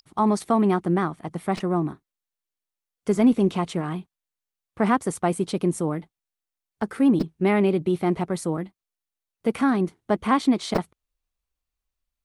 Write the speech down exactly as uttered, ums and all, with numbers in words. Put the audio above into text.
almost foaming out the mouth at the fresh aroma. Does anything catch your eye? Perhaps a spicy chicken sword? A creamy, marinated beef and pepper sword? The kind, but passionate chef